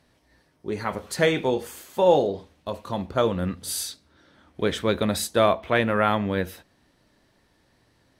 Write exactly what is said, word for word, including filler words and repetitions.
we have a table full of components which we're going to start playing around with.